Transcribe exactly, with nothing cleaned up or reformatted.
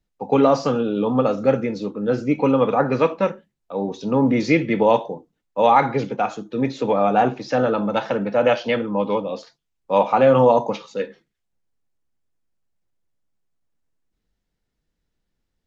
فكل اصلا اللي هم الاسجارديانز والناس دي كل ما بتعجز اكتر او سنهم بيزيد بيبقوا اقوى. هو عجز بتاع ستمية سبعمية ولا ألف سنه لما دخل البتاع ده عشان يعمل الموضوع ده اصلا. فهو حاليا هو اقوى شخصيه.